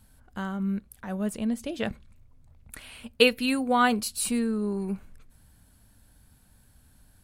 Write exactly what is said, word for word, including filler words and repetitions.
um, I was Anastasia. If you want to